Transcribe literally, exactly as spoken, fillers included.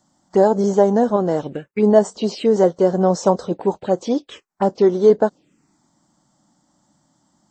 Designer en herbe, une astucieuse alternance entre cours pratiques, ateliers par